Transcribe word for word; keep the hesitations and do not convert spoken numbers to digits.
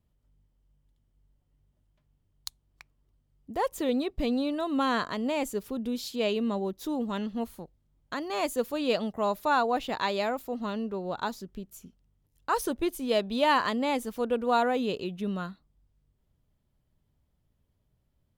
Dɔkotani panyin no maa anɛɛsefo du hyiae ma wotuu hɔn ho fo. Anɛɛsefo yɛ nkorɔfo a wɔhwɛ ayarefo hɔn do wɔ asopitsi. Asopitsi yɛ bea a anɛɛsefo dodow ara yɛ edwuma.